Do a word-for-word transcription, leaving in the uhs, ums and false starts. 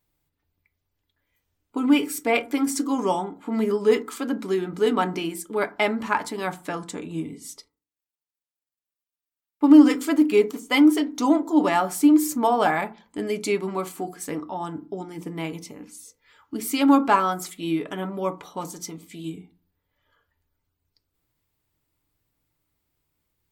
When we expect things to go wrong, when we look for the blue in Blue Mondays, we're impacting our filter used. When we look for the good, the things that don't go well seem smaller than they do when we're focusing on only the negatives. We see a more balanced view and a more positive view.